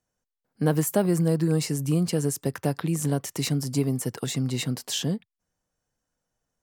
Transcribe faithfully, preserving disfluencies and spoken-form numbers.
Na wystawie znajdują się zdjęcia ze spektakli z lat tysiąc dziewięćset osiemdziesiąt trzy,